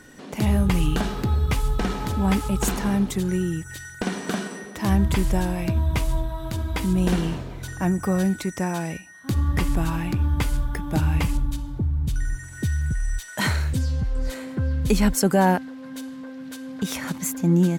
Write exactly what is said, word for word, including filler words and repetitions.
Tell me when it's time to leave, time to die. Me, I'm going to die. Goodbye, goodbye. Ich hab sogar... Ich hab es dir nie erzählt.